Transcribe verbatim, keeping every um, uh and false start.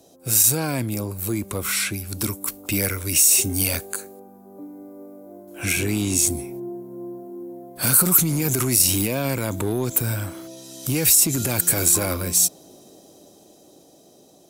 замел выпавший вдруг первый снег. Жизнь. Вокруг меня друзья, работа. Я всегда казалась